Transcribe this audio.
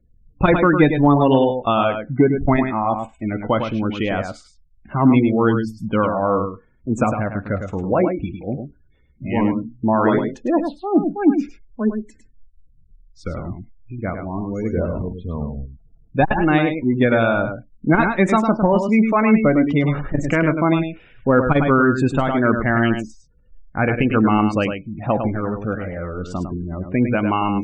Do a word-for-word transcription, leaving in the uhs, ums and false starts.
Piper gets one little uh, good point off in a question where she asks how many words there are in South Africa for white people. And Mari, white. Yes, oh, white, white. So he's got a long way to go. So that night we get a not. It's not supposed to be funny, but it came. It's kind of funny where Piper is just talking to her parents. I think her mom's like helping her with her hair or something. You know, things that mom